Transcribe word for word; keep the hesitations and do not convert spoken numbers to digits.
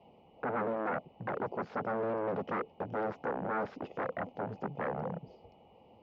Probably not, but you could certainly mitigate against the worst effect of those developments.